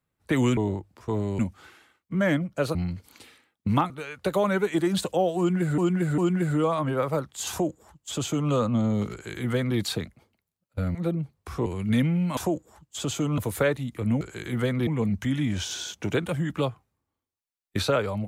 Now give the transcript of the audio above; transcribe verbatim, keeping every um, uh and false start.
Det er ude på, på nu. Men, altså, mm. mang, der går næppe et eneste år, uden vi, uden, vi, uden vi hører om i hvert fald to tilsyneladende eventlige ting. Den på nemme og to tilsyneladende få fat i, og nu eventlige billige studenterhybler, især i området.